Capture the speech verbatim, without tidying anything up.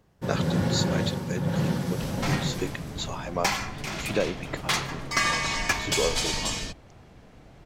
Nach dem Zweiten Weltkrieg wurde Brunswick zur Heimat vieler Immigranten aus Südeuropa.